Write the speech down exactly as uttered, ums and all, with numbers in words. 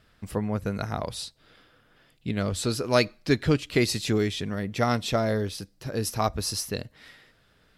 from within the house. You know, so it's like the Coach K situation, right? Jon Scheyer is his top assistant.